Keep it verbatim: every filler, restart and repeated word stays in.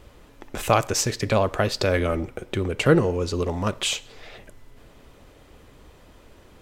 thought the sixty dollars price tag on Doom Eternal was a little much.